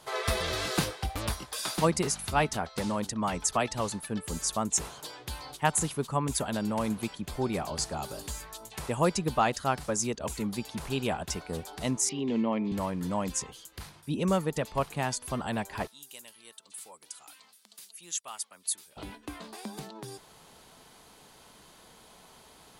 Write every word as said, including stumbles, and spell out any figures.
Heute ist Freitag, der neunte Mai zweitausendfünfundzwanzig. Herzlich willkommen zu einer neuen Wikipedia-Ausgabe. Der heutige Beitrag basiert auf dem Wikipedia-Artikel N C neun neunundneunzig. Wie immer wird der Podcast von einer K I generiert und vorgetragen. Viel Spaß beim Zuhören.